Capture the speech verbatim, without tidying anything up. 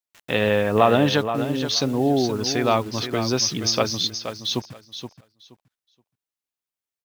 é, laranja, é, laranja com cenoura, cenoura, sei lá, algumas sei coisas lá, assim. Eles fazem um suco.